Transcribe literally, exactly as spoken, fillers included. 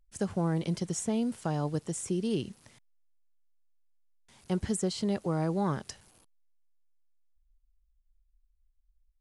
the horn into the same file with the C D and position it where I want.